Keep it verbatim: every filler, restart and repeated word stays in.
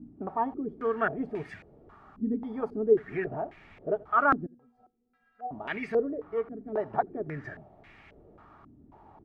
तपाईको स्टोरमा रिस उठ्छ किनकि यो सधैँ भिडभाड र आराम मानिसहरूले एकअर्कालाई धक्का दिन्छन्।